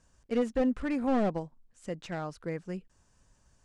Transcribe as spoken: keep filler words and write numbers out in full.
"It has been pretty horrible," said Charles gravely.